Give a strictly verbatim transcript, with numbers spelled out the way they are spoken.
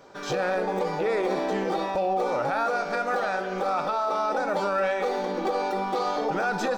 Jen gave to the poor, had a hammer and a heart and a brain. Now just